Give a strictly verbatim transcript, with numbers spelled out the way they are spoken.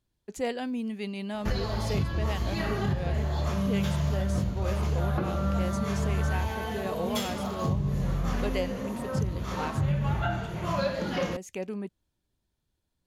Fortæller mine veninder om mødet med sagsbehandleren på den mørke parkeringsplads, hvor jeg fik overdraget kassen med sagsakter, blev jeg overrasket over, hvordan min fortælling var. Hvad skal du med